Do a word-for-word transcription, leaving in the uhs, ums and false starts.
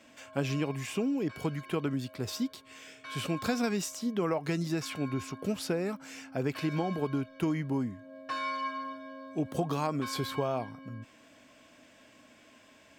Ingénieurs du son et producteurs de musique classique, se sont très investis dans l'organisation de ce concert avec les membres de Tohu Bohu. Au programme ce soir,